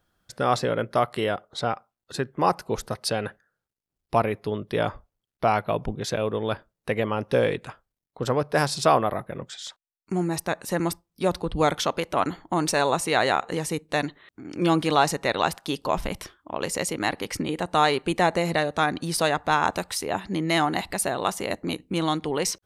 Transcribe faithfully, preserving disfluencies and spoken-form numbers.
asioiden takia sä sit matkustat sen pari tuntia pääkaupunkiseudulle tekemään töitä, kun sä voit tehdä se saunarakennuksessa. Mun mielestä semmoista jotkut workshopit on, on sellaisia, ja, ja sitten jonkinlaiset erilaiset kick-offit olisi esimerkiksi niitä, tai pitää tehdä jotain isoja päätöksiä, niin ne on ehkä sellaisia, että milloin tulisi